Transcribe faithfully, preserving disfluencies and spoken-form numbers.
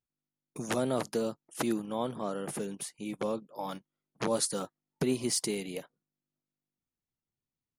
One of the few non-horror films he worked on was the "Prehysteria".